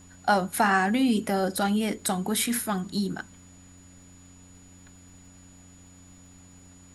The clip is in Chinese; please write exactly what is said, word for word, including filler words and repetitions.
呃法律的专业转过去翻译嘛。